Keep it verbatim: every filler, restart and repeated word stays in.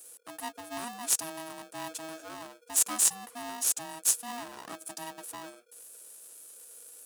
A group of men were standing on a bridge in the room, discussing who starts fire of the day before.